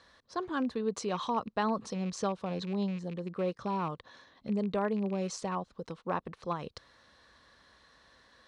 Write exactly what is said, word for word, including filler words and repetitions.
Sometimes we would see a hawk balancing himself on his wings under the gray cloud, and then darting away south with a rapid flight.